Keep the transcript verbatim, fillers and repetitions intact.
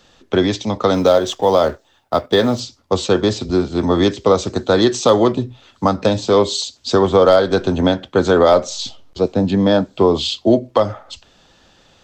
previsto no calendário escolar. Apenas os serviços desenvolvidos pela Secretaria de Saúde mantêm seus, seus horários de atendimento preservados. Os atendimentos U P A,